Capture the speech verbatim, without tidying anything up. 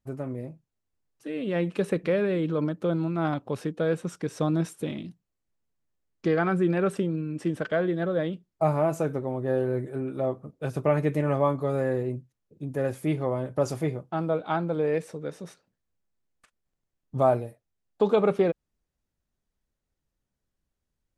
Yo también. Sí, y ahí que se quede y lo meto en una cosita de esas que son este, que ganas dinero sin, sin sacar el dinero de ahí. Ajá, exacto, como que el- el- la- estos planes que tienen los bancos de in- interés fijo, eh, plazo fijo. Ándale, ándale de esos, de esos. Vale. ¿Tú qué prefieres?